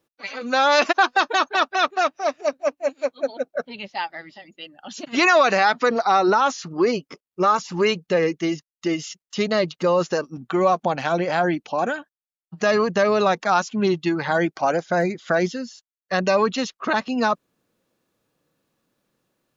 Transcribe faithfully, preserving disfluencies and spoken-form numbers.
No. Take a shower every time you say no. You know what happened? Uh, last week, last week, the, these these teenage girls that grew up on Harry, Harry Potter, they were they were like asking me to do Harry Potter fa- phrases, and they were just cracking up.